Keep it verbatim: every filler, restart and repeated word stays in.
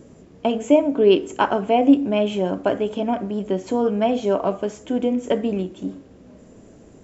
Exam grades are a valid measure but they cannot be the sole measure of a student's ability